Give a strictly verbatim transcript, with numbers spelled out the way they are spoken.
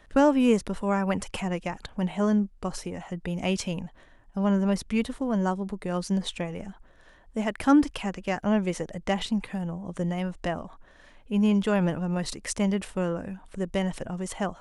Twelve years before I went to Kattegat, when Helen Bossier had been eighteen, and one of the most beautiful and lovable girls in Australia, there had come to Kattegat on a visit a dashing colonel of the name of Bell, in the enjoyment of a most extended furlough for the benefit of his health.